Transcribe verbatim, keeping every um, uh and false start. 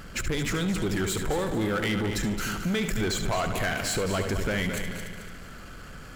Patrons, with your support, we are able to make this podcast. So I'd like to thank